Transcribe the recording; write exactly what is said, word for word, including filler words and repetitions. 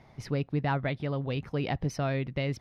This week with our regular weekly episode, there's